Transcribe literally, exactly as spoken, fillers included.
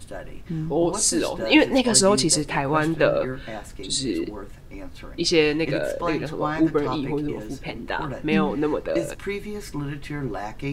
哦，是哦，因为那个时候其实台湾的就是一些那个那个叫什么 Uber E 或者什么 Foodpanda 没有那么的